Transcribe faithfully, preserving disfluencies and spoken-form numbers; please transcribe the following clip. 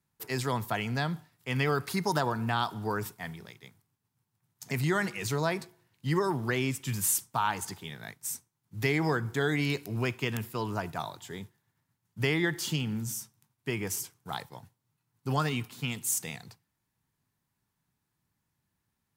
Israel and fighting them, and they were people that were not worth emulating. If you're an Israelite, you were raised to despise the Canaanites. They were dirty, wicked, and filled with idolatry. They're your team's biggest rival, the one that you can't stand.